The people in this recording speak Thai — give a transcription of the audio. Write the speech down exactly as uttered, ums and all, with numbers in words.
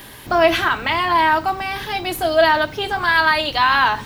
เตยถามแม่แล้วก็แม่ให้ไปซื้อแล้วแล้วพี่จะมาอะไรอีกอ่ะ